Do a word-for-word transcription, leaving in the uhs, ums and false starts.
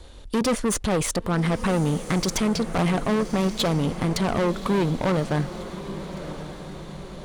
Edith was placed upon her pony and attended by her old maid Jenny and her old groom Oliver.